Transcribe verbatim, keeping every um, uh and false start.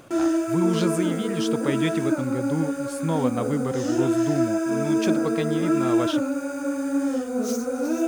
Вы уже заявили, что пойдете в этом году снова на выборы в Госдуму. Ну, что-то пока не видно ваших